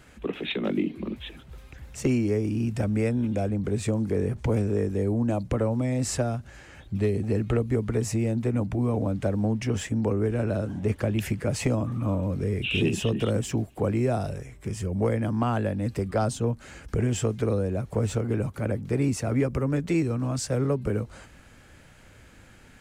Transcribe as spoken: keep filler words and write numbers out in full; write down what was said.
profesionalismo, ¿no es cierto? Sí, y también da la impresión que después de, de una promesa de, del propio presidente no pudo aguantar mucho sin volver a la descalificación, ¿no? De que sí, es otra sí, de sus cualidades, que son buenas, malas en este caso, pero es otra de las cosas que los caracteriza. Había prometido no hacerlo, pero